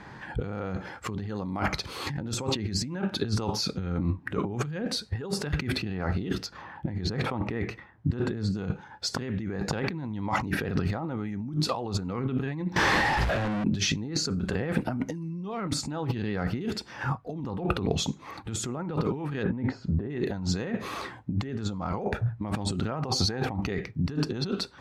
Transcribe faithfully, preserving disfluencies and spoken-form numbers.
uh, voor de hele markt. En dus wat je gezien hebt, is dat um, de overheid heel sterk heeft gereageerd en gezegd van kijk, dit is de streep die wij trekken en je mag niet verder gaan en je moet alles in orde brengen. En de Chinese bedrijven hebben enorm snel gereageerd om dat op te lossen. Dus zolang dat de overheid niks deed en zei, deden ze maar op. Maar van zodra dat ze zeiden van kijk, dit is het,